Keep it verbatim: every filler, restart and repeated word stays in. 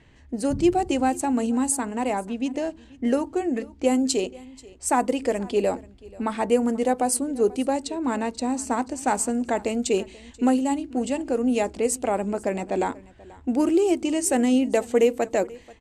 ज्योतिबा देवाचा महिमा सांगणाऱ्या विविध लोकनृत्यांचे सादरीकरण केलं। महादेव मंदिरापासून ज्योतिबाच्या मानाच्या सात सासन काट्यांचे महिलांनी पूजन करून यात्रेस प्रारंभ करण्यात आला। बुर्ली येथील सनई डफडे पथक